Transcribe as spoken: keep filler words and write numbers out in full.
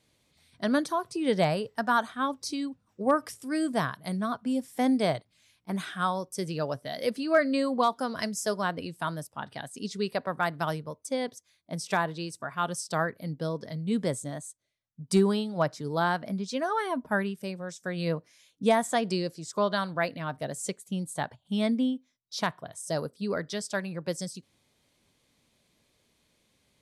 And I'm going to talk to you today about how to work through that and not be offended and how to deal with it. If you are new, welcome. I'm so glad that you found this podcast. Each week, I provide valuable tips and strategies for how to start and build a new business doing what you love. And did you know I have party favors for you? Yes, I do. If you scroll down right now, I've got a sixteen-step handy checklist. So if you are just starting your business, you